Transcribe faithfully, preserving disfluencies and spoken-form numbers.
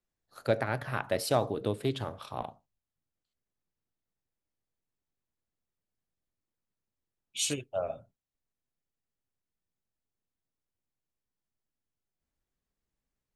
和打卡的效果都非常好。是的，